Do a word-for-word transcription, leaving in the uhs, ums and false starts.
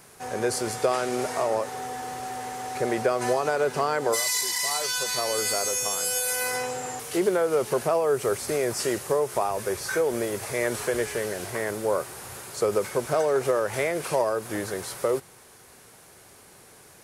And this is done, uh, can be done one at a time or up to five propellers at a time. Even though the propellers are C N C profiled, they still need hand finishing and hand work. So the propellers are hand carved using spokes